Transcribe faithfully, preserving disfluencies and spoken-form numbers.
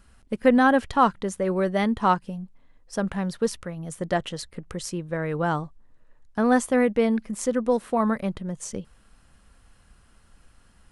They could not have talked as they were then talking, sometimes whispering as the Duchess could perceive very well, unless there had been considerable former intimacy.